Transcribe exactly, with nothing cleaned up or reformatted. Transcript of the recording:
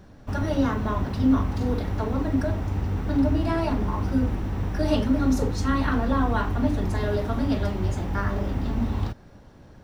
ก็พยายามมองกับที่หมอพูดอะแต่ว่ามันก็มันก็ไม่ได้อะหมอคือคือเห็นเขามีความสุขใช่เอาแล้วเราอะเขาไม่สนใจเราเลยเขาไม่เห็นเราอยู่ในสายตาเลยอย่างเงี้ยหมอ